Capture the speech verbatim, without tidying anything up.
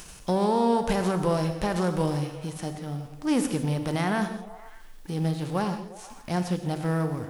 "Oh, peddler boy, peddler boy," he said to him, "please give me a banana." The image of wax answered never a word.